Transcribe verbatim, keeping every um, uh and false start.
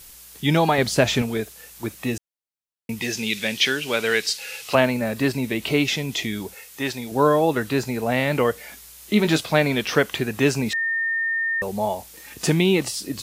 You know my obsession with, with Disney, Disney adventures, whether it's planning a Disney vacation to Disney World or Disneyland, or even just planning a trip to the Disney Mall. To me, it's it's